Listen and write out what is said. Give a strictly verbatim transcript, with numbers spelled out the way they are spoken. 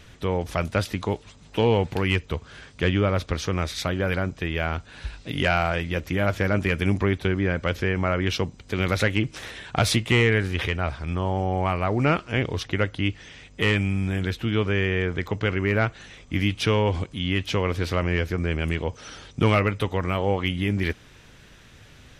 todo fantástico, todo proyecto que ayuda a las personas a salir adelante y a, y, a, y a tirar hacia adelante y a tener un proyecto de vida, me parece maravilloso tenerlas aquí. Así que les dije, nada, no a la una, ¿eh? Os quiero aquí en el estudio de, de Cope Rivera, y dicho y hecho gracias a la mediación de mi amigo don Alberto Cornago Guillén, director.